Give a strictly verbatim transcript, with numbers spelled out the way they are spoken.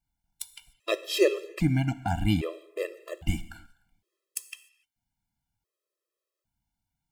Achiel kimedo ariyo en adek.